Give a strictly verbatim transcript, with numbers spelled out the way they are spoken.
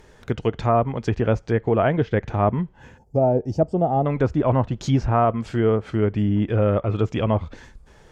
gedrückt haben und sich die Rest der Kohle eingesteckt haben. Weil ich habe so eine Ahnung, dass die auch noch die Keys haben für, für die, äh, also dass die auch noch